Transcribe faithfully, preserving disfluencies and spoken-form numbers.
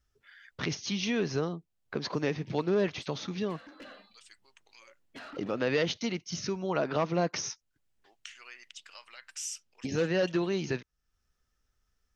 prestigieuses, hein, comme ce qu'on avait fait pour Noël, tu t'en souviens? On a fait quoi pour Noël? Et ben on avait acheté les petits saumons, la Gravlax. Oh purée, les petits gravlax. Oh, Ils avaient adoré, ils avaient